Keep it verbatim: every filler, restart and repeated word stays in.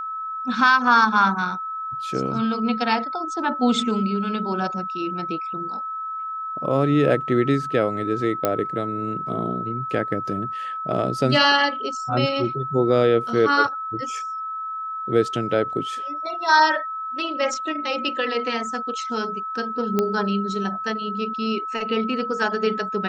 हाँ हाँ हाँ हाँ। अच्छा। उन लोग ने कराया था तो उनसे मैं पूछ लूंगी, उन्होंने बोला था कि मैं देख लूंगा। और ये एक्टिविटीज क्या होंगे, जैसे कार्यक्रम अ, क्या कहते हैं, अ, यार इसमें, सांस्कृतिक होगा या फिर हाँ इस, कुछ वेस्टर्न टाइप कुछ? नहीं यार, नहीं वेस्टर्न टाइप ही कर लेते हैं, ऐसा कुछ दिक्कत तो होगा नहीं, मुझे लगता नहीं, क्योंकि फैकल्टी देखो ज्यादा देर तक तो